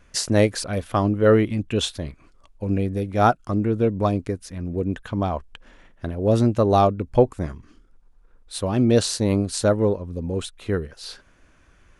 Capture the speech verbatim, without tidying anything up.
Snakes I found very interesting, only they got under their blankets and wouldn't come out, and I wasn't allowed to poke them. So I missed seeing several of the most curious.